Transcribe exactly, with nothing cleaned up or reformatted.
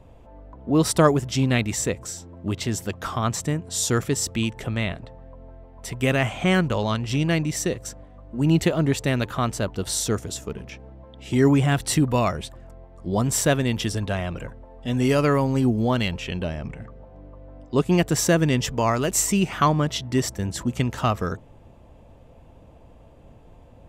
We'll start with G ninety-six, which is the constant surface speed command. To get a handle on G ninety-six, we need to understand the concept of surface footage. Here we have two bars, one seven inches in diameter, and the other only one inch in diameter. Looking at the seven inch bar, let's see how much distance we can cover.